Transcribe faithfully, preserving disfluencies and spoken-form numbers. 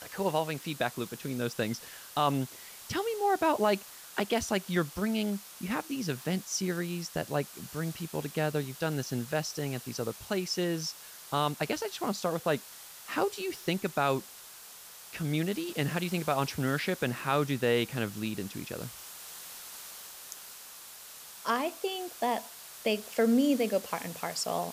a co-evolving feedback loop between those things. Um, tell me more about, like, I guess, like, you're bringing, you have these event series that, like, bring people together. You've done this investing at these other places. Um, I guess I just want to start with, like, how do you think about community and how do you think about entrepreneurship and how do they kind of lead into each other? I think that they, for me, they go part and parcel.